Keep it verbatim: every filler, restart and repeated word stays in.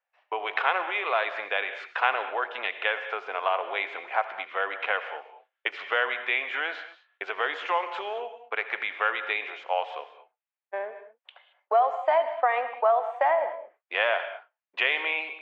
But we're kind of realizing that it's kind of working against us in a lot of ways, and we have to be very careful. It's very dangerous. It's a very strong tool, but it could be very dangerous also. Mm. Well said, Frank. Well said. Yeah. Jamie,